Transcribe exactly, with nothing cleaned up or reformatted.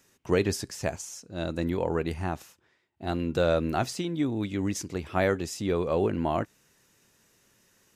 greater success uh, than you already have. And um, I've seen you, you recently hired a C O O in March.